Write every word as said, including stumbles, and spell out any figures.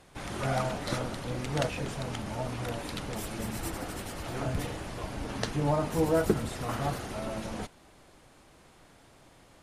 Yeah, she's on here. Do you want a full reference number?